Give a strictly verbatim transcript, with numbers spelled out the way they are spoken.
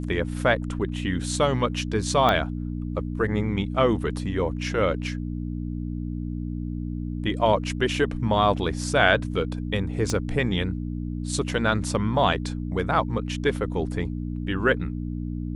the effect which you so much desire of bringing me over to your church." The Archbishop mildly said that, in his opinion, such an answer might, without much difficulty, be written.